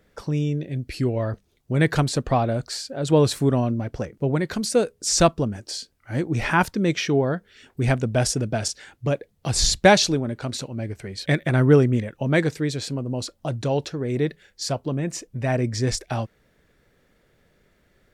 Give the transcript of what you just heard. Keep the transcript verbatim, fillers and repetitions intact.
clean and pure when it comes to products as well as food on my plate. But when it comes to supplements, right, we have to make sure we have the best of the best, but especially when it comes to omega threes. And, and I really mean it. omega threes are some of the most adulterated supplements that exist out there.